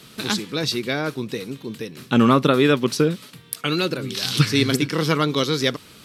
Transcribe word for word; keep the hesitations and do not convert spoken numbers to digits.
possible, així que content, content. En una altra vida, potser? En una altra vida. Sí, m'estic reservant coses ja...